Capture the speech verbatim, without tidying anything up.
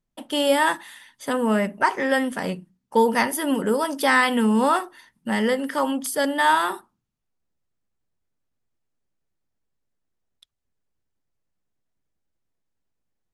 cái kia á, xong rồi bắt Linh phải cố gắng sinh một đứa con trai nữa mà Linh không sinh á.